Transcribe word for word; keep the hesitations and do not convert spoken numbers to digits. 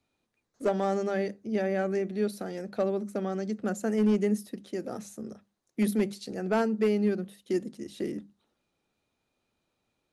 Zamanını ay- ayarlayabiliyorsan, yani kalabalık zamana gitmezsen, en iyi deniz Türkiye'de aslında. Yüzmek için. Yani ben beğeniyorum Türkiye'deki şeyi.